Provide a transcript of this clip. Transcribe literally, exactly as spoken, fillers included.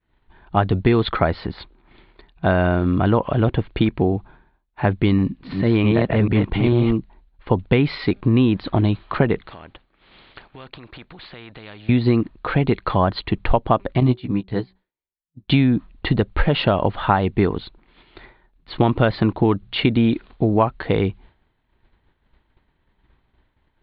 are the bills crisis. Um, a lot, a lot of people have been saying that they've been paying for basic needs on a credit card. Working people say they are using credit cards to top up energy meters due to the pressure of high bills. It's one person called Chidi Uwake